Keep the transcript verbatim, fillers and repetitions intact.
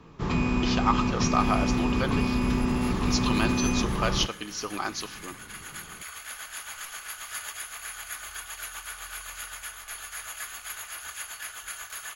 Ich erachte es daher als notwendig, Instrumente zur Preisstabilisierung einzuführen.